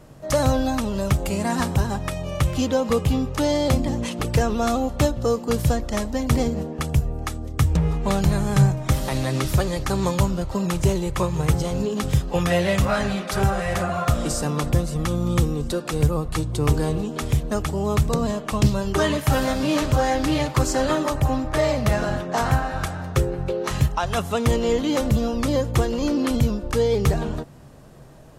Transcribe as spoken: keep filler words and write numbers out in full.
Taona unamkera kidogo kimpenda, ni kama upepo kuifuata bendera. Ona ananifanya kama ngombe kumijali kwa majani, umbelengwa nitoe roho. Isa mapenzi mimi nitoke roho kitu gani, na kuwa boya kwa mando. Walifanya mie boya mie kosa langu kumpenda. ah. Anafanya nilie niumie kwa nini nimpenda.